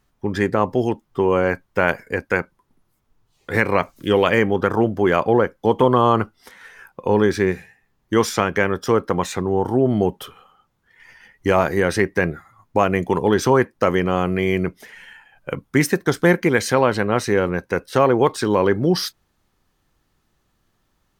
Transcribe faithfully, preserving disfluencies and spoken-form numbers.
kun siitä on puhuttu, että, että herra, jolla ei muuten rumpuja ole kotonaan, olisi jossain käynyt soittamassa nuo rummut ja, ja sitten vaan niin kuin oli soittavinaan, niin pistitkö merkille sellaisen asian, että Charlie Wattsilla oli musta